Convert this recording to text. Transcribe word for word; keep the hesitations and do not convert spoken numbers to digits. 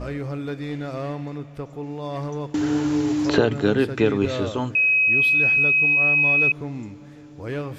Царь горы, первый сезон.